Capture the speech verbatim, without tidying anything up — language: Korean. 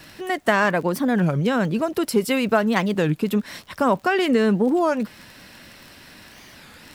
끝냈다라고 선언을 하면 이건 또 제재 위반이 아니다 이렇게 좀 약간 엇갈리는 모호한